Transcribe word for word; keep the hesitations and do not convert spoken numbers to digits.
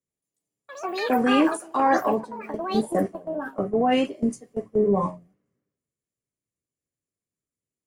The leaves are alternate and simple, ovoid and typically long.